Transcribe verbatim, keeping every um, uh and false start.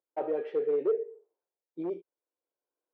അപേക്ഷയിൽ ഈ